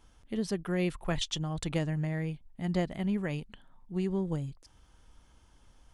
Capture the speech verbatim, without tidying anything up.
It is a grave question altogether, Mary, and at any rate we will wait.